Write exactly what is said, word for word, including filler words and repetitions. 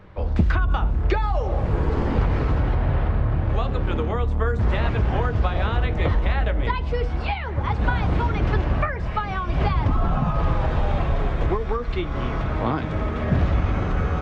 Cover, go! Welcome to the world's first Davenport Bionic Academy. I choose you as my opponent for the first Bionic battle. We're working you. Fine.